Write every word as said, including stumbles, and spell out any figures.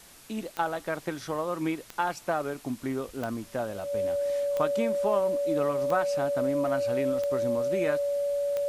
ir a la cárcel solo a dormir hasta haber cumplido la mitad de la pena. Joaquín Forn y Dolors Bassa también van a salir en los próximos días.